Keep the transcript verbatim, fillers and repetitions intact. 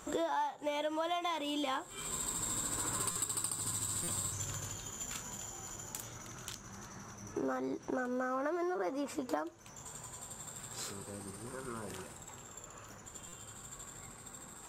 നേരം പോലെ അറിയില്ല. നന്നാവണമെന്ന് പ്രതീക്ഷിക്കാം.